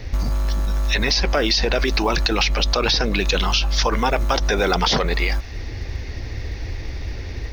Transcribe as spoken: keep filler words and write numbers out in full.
En ese país era habitual que los pastores anglicanos formaran parte de la masonería.